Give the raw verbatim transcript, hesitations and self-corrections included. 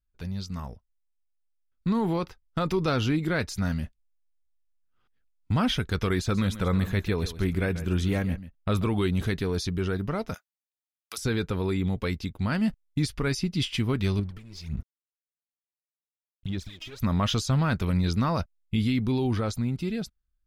это не знал. Ну вот, а туда же играть с нами. Маша, которой с одной стороны хотелось поиграть с друзьями, а с другой не хотелось обижать брата, посоветовала ему пойти к маме и спросить, из чего делают бензин. Если честно, Маша сама этого не знала, и ей было ужасно интересно,